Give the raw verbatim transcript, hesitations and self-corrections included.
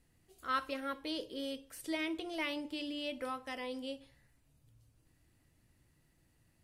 आप यहाँ पे एक स्लैंटिंग लाइन के लिए ड्रॉ कराएंगे।